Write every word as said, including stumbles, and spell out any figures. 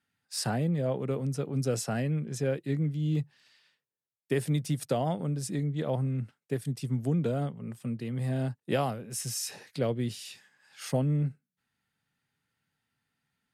Sein, ja, oder unser, unser Sein ist ja irgendwie definitiv da und ist irgendwie auch ein definitiv ein Wunder. Und von dem her, ja, es ist, glaube ich, schon